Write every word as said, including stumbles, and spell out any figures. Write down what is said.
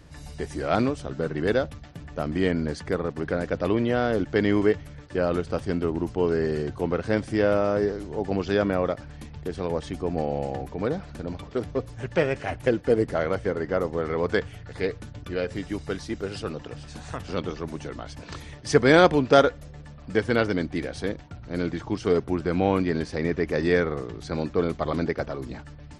de Ciudadanos, Albert Rivera, también Esquerra Republicana de Cataluña, el P N V ya lo está haciendo el grupo de Convergencia, o como se llame ahora, que es algo así como... ¿Cómo era? Que no me acuerdo. El P D K. El P D K, gracias Ricardo por el rebote. Es que iba a decir Junts pel Sí, pero esos son otros. Esos otros son muchos más. Se podían apuntar decenas de mentiras, ¿eh? En el discurso de Puigdemont y en el sainete que ayer se montó en el Parlamento de Cataluña.